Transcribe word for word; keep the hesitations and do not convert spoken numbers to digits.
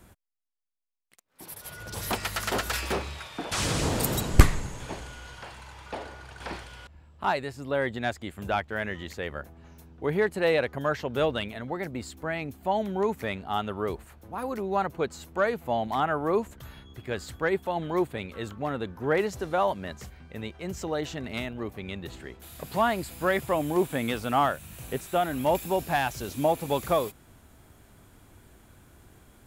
Hi, this is Larry Janeski from Doctor Energy Saver. We're here today at a commercial building and we're going to be spraying foam roofing on the roof. Why would we want to put spray foam on a roof? Because spray foam roofing is one of the greatest developments in the insulation and roofing industry. Applying spray foam roofing is an art. It's done in multiple passes, multiple coats.